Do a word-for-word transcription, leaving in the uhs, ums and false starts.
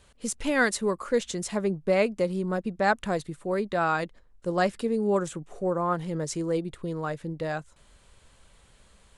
His parents, who were Christians, having begged that he might be baptized before he died, the life-giving waters were poured on him as he lay between life and death.